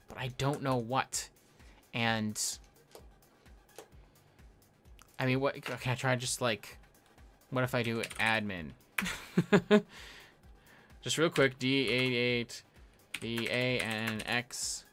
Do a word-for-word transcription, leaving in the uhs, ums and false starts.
but I don't know what. And I mean, what can I try? Just like, what if I do admin? Just real quick, D eighty-eight, B A N X